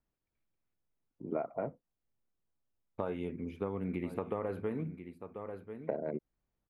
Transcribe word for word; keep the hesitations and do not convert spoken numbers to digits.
لا. طيب مش دوري انجليزي، طب دوري اسباني؟